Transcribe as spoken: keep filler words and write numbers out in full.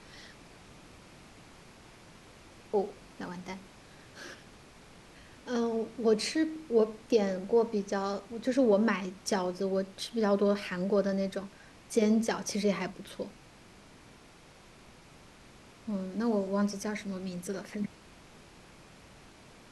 哦，那完蛋。嗯，我吃我点过比较，就是我买饺子，我吃比较多韩国的那种煎饺，其实也还不错。嗯，那我忘记叫什么名字了，反正